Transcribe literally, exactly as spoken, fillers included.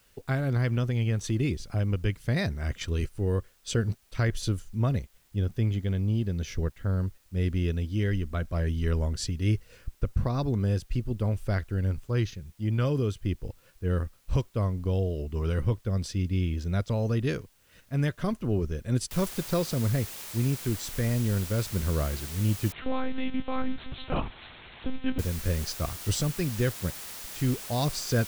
And I have nothing against C Ds. I'm a big fan, actually, for certain types of money. You know, things you're going to need in the short term. Maybe in a year, you might buy a year-long C D. The problem is people don't factor in inflation. You know those people. They're hooked on gold or they're hooked on C Ds, and that's all they do. And they're comfortable with it. And it's tough to tell someone, hey, we need to expand your investment horizon. We need to try maybe buying some stocks, some dividend-paying stocks, or something different to offset